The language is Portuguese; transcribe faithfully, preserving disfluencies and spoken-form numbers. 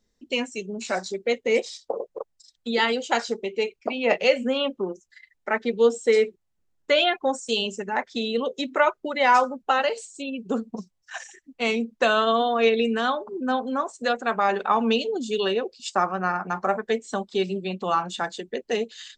que tenha sido no ChatGPT, e aí o ChatGPT cria exemplos para que você tenha consciência daquilo e procure algo parecido. Então, ele não, não, não se deu trabalho, ao menos de ler o que estava na, na própria petição que ele inventou lá no ChatGPT,